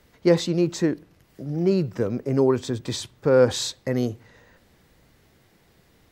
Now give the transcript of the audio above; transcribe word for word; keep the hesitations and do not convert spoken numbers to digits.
Yes, you need to knead them in order to disperse any